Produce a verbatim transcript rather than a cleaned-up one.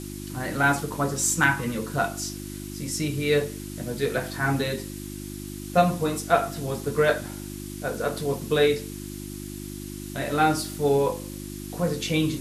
and it allows for quite a snap in your cuts. So you see here, if I do it left-handed, thumb points up towards the grip, uh, up towards the blade, and it allows for quite a change